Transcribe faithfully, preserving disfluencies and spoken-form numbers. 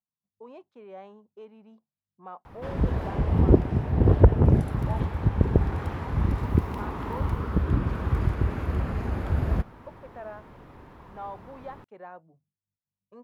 onye kere anyị eriri ma o kwetara na ọ bụ ya kere agbụ